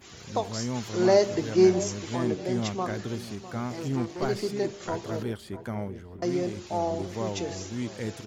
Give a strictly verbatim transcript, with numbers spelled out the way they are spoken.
Nous voyons vraiment que les Américains qui ont encadré ces camps, qui ont passé à travers ces camps aujourd'hui, et qu'on les voit aujourd'hui être